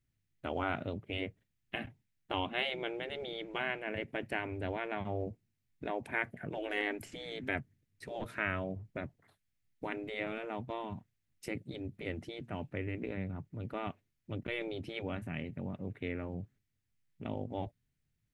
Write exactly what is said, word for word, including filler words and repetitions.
แต่ว่าโอเคอ่ะต่อให้มันไม่ได้มีบ้านอะไรประจำแต่ว่าเราเราพักโรงแรมที่แบบชั่วคราวแบบวันเดียวแล้วเราก็เช็คอินเปลี่ยนที่ต่อไปเรื่อยๆครับมันก็มันก็ยังมีที่อยู่อาศัยแต่ว่าโอเคเราเราก็